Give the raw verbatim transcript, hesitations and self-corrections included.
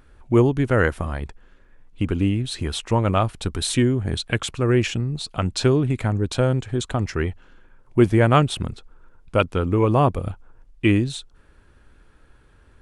will be verified. He believes he is strong enough to pursue his explorations until he can return to his country with the announcement that the Lualaba is